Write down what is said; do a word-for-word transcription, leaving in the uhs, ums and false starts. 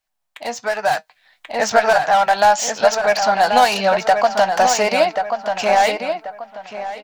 Es verdad, es verdad. Ahora las, las personas, no, y ahorita con tanta serie que hay,